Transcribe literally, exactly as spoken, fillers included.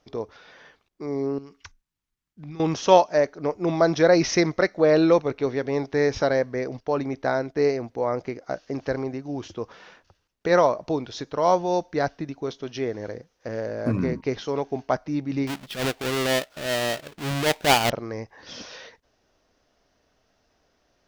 Mm, non so, ecco, no- non mangerei sempre quello perché ovviamente sarebbe un po' limitante e un po' anche a- in termini di gusto. Però, appunto, se trovo piatti di questo genere eh, che, Mm. che sono compatibili, diciamo, con eh, il no carne,